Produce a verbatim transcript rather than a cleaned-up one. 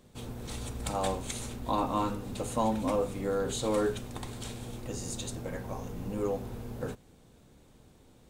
of on, on the foam of your sword, because it's just a better quality noodle.